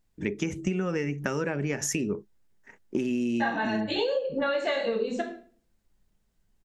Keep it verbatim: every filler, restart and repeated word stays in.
de qué estilo de dictador habría sido. Y, o sea, para y, ti no hubiese, hubiese